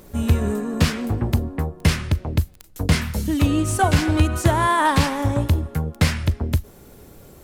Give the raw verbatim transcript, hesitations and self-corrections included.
You, please hold me tight.